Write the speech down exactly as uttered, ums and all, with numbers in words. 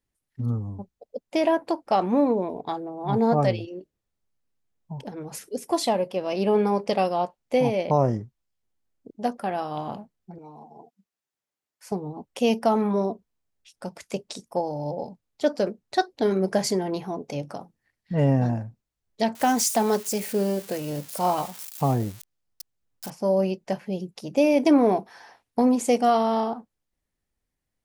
うん。お寺とかも、あの、ああ、のはい。辺り、あ、あの、す少し歩けばいろんなお寺があっあ、て、はい。だから、あの、その景観も比較的こう、ちょっと、ちょっと昔の日本っていうか、えあの、え、若干下町風というか、はい。そういった雰囲気で、でも、お店が